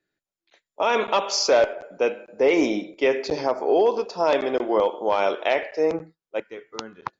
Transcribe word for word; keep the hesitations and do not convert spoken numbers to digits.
I'm upset that they get to have all the time in the world while acting like they earned it.